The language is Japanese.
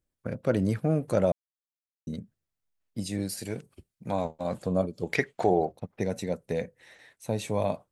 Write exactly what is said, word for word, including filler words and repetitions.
やっぱり日本からに移住する、まあ、となると結構勝手が違って、最初は